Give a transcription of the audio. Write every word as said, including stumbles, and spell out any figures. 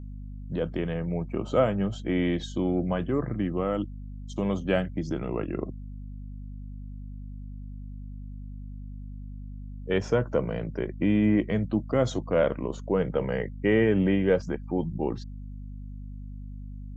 ya tiene muchos años y su mayor rival son los Yankees de Nueva York. Exactamente. Y en tu caso, Carlos, cuéntame, ¿qué ligas de fútbol